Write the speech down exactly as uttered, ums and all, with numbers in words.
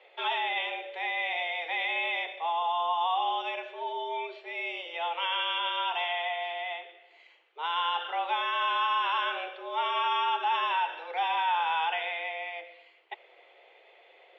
de poder funzionare, ma provando ad durare.